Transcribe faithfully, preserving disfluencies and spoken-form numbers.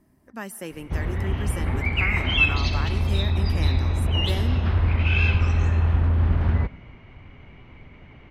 By saving thirty-three percent with Prime on all body care and candles. Then